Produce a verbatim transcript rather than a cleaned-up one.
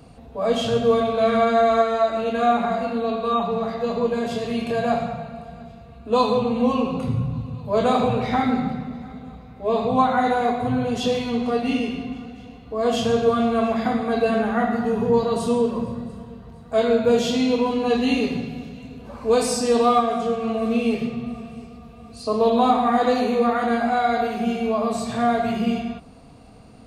وأشهد أن لا إله إلا الله وحده لا شريك له له الملك وله الحمد وهو على كل شيء قدير وأشهد أن محمدًا عبده ورسوله البشير النذير والسراج المنير صلى الله عليه وعلى آله وأصحابه